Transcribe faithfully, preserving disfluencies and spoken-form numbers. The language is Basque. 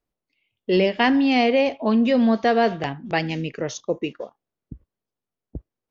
Legamia ere onddo mota bat da, baina mikroskopikoa.